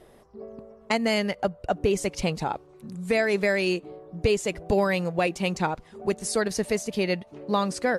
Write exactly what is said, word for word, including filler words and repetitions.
and then a, a basic tank top. Very, very basic, boring white tank top with the sort of sophisticated long skirt.